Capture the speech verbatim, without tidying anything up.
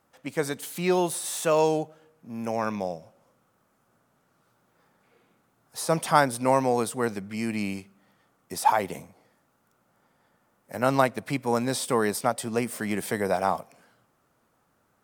because it feels so normal. Sometimes normal is where the beauty is hiding. And unlike the people in this story, it's not too late for you to figure that out.